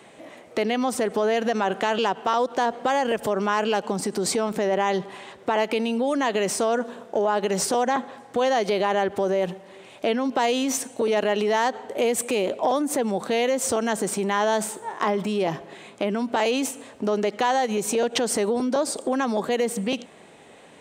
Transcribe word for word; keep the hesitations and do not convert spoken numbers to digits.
Tenemos el poder de marcar la pauta para reformar la Constitución Federal, para que ningún agresor o agresora pueda llegar al poder. En un país cuya realidad es que once mujeres son asesinadas al día. En un país donde cada dieciocho segundos una mujer es víctima